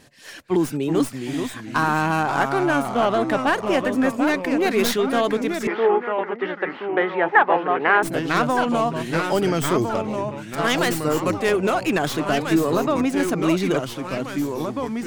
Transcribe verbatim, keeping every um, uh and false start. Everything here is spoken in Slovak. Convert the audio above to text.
Plus, minus. Plus, minus. A ako nás bola veľká partia, tak sme nejak neriešili to, lebo tí psi sú, pretože tak bežia na voľno, nás, tak na voľno. Oni majú svoju partiu. Oni majú svoju partiu, no i našli partiu, lebo my sme sa blížili.